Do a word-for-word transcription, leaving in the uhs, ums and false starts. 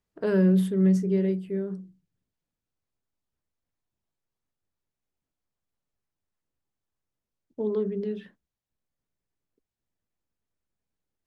e, sürmesi gerekiyor. Olabilir.